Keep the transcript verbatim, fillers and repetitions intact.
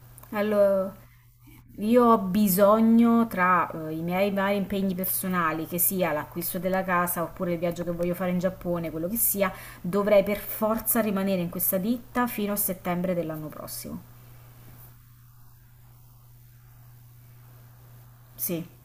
Allora, io ho bisogno tra eh, i miei vari impegni personali, che sia l'acquisto della casa oppure il viaggio che voglio fare in Giappone, quello che sia, dovrei per forza rimanere in questa ditta fino a settembre dell'anno prossimo. Sì.